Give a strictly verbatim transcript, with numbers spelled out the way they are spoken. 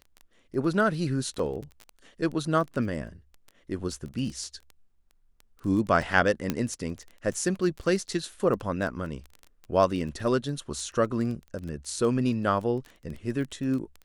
It was not he who stole, it was not the man, it was the beast, who by habit and instinct had simply placed his foot upon that money, while the intelligence was struggling amid so many novel and hitherto